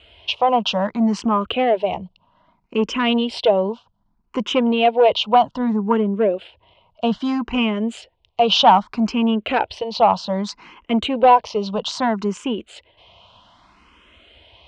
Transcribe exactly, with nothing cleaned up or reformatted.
furniture in the small caravan, a tiny stove, the chimney of which went through the wooden roof, a few pans, a shelf containing cups and saucers, and two boxes which served as seats.